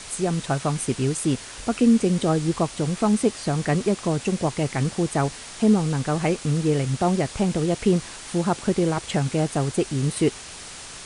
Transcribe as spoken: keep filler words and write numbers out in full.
之音採訪時表示，北京正在以各種方式上緊一個中國嘅緊箍咒，希望能夠喺五二零當日聽到一篇符合佢哋立場嘅就職演說。